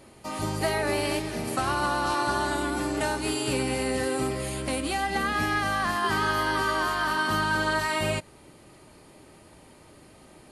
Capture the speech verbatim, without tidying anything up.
very fond of you and your life.